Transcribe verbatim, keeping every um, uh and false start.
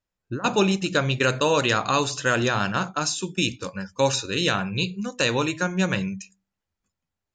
La politica migratoria australiana ha subito nel corso degli anni notevoli cambiamenti.